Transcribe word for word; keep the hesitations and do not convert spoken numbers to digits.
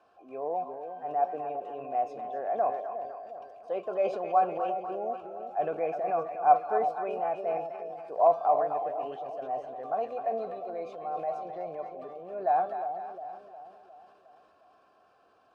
yung hanapin mo yung, yung messenger. Ano? So ito guys, yung one way to, ano guys, ano, uh, first way natin to off our notifications sa messenger. Makikita nyo dito guys yung mga messenger nyo, pindutin nyo lang.